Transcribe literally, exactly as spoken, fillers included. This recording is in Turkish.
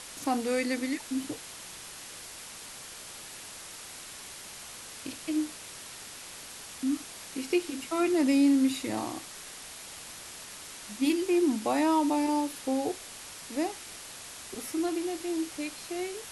Sen de öyle biliyor musun? İşte hiç öyle değilmiş ya. Bildiğim baya baya soğuk ve ısınabileceğim tek şey